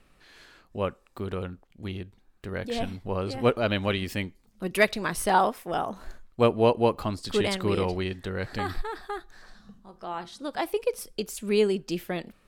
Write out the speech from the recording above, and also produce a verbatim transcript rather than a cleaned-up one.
what good or weird direction yeah, was. Yeah. What I mean, what do you think? Well, directing myself, well. What what what constitutes good, good weird. or weird directing? Oh gosh, look, I think it's it's really different